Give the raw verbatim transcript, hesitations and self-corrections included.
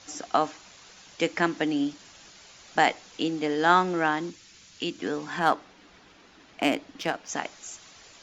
of the company, but in the long run, it will help at job sites.